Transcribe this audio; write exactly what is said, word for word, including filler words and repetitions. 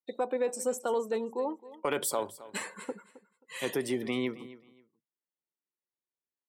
Překvapivě, co se stalo Zdeňku? Odepsal. Je to divný.